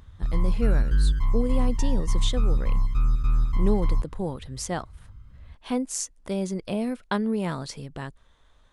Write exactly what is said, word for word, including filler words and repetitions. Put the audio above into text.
and the heroes or the ideals of chivalry, nor did the poet himself. Hence, there is an air of unreality about